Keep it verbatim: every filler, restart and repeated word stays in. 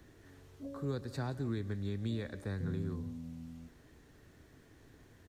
ခုတော့တခြားသူတွေမမြင်မိရဲ့အတန်ကလေးကို